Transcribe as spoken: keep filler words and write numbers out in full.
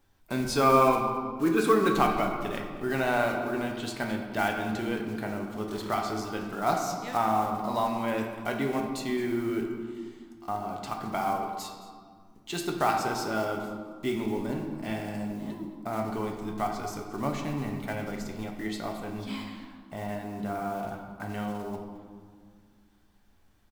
And so we just wanted to talk about it today. We're gonna we're gonna just kind of dive into it and kind of what this process has been for us. Yep. Um, along with, I do want to uh, talk about just the process of being a woman and um, going through the process of promotion and kind of like sticking up for yourself. And yeah. and uh, I know